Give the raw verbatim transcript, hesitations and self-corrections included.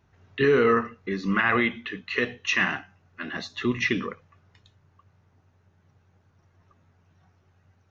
Dare is married to Kate Chan and has two children.